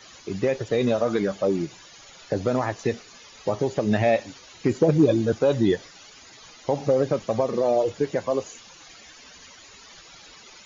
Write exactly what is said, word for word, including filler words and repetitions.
الدقيقه تسعين يا راجل يا طيب، كسبان واحد صفر وهتوصل نهائي في ثانيه الا ثانيه. هوب يا باشا انت بره افريقيا خالص.